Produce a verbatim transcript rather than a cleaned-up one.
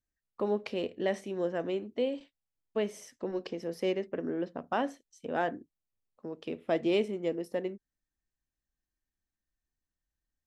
como que lastimosamente, pues como que esos seres, por ejemplo, los papás, se van, como que fallecen, ya no están en